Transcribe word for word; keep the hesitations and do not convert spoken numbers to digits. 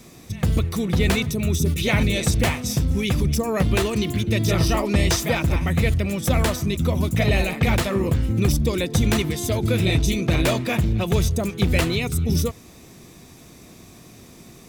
Пакур'яниця мусить п'яний спять. У їх учора було не біте державне свято. Поэтому зараз нікого каля катеру. Ну що летим невисоко, глядим далеко. А ось там і венець уже.